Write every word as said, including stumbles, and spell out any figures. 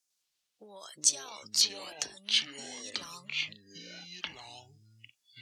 我叫佐藤一郎